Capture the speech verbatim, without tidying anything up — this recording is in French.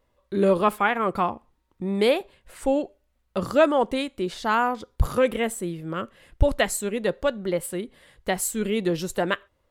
le refaire encore, mais faut remonter tes charges progressivement pour t'assurer de ne pas te blesser, t'assurer de justement